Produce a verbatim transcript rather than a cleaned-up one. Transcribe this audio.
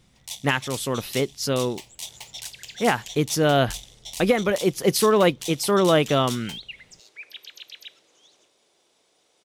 natural sort of fit. So, yeah, it's, uh, again, but it's, it's sort of like, it's sort of like, um,